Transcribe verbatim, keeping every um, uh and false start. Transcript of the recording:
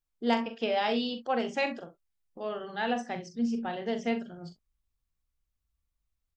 la que queda ahí por el centro, por una de las calles principales del centro, no sé.